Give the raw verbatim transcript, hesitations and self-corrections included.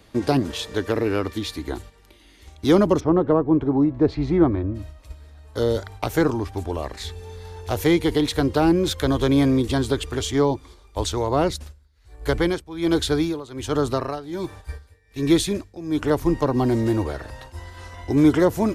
trenta anys de carrera artística. Hi ha una persona que va contribuir decisivament eh, a fer-los populars, a fer que aquells cantants que no tenien mitjans d'expressió al seu abast, que apenas podien accedir a les emissores de ràdio, tinguessin un micròfon permanentment obert. Un micròfon